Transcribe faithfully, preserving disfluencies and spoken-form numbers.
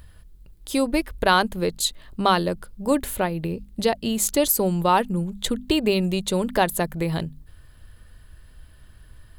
Quebec ਪ੍ਰਾਂਤ ਵਿੱਚ, ਮਾਲਕ ਗੁੱਡ ਫ੍ਰਾਈਡੇ ਜਾਂ ਈਸਟਰ ਸੋਮਵਾਰ ਨੂੰ ਛੁੱਟੀ ਦੇਣ ਦੀ ਚੋਣ ਕਰ ਸਕਦੇ ਹਨ।